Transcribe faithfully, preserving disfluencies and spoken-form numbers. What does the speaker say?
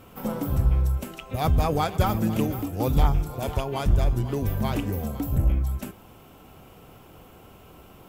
bàbá wa dá mi lóhùn ọlá, bàbá wa dá mi lóhùn ayọ̀.